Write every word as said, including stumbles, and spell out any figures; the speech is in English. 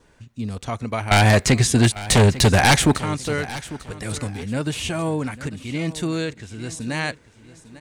you know, talking about how I had tickets to this to, to the actual concert, but there was going to be another show and I couldn't get into it because of this and that.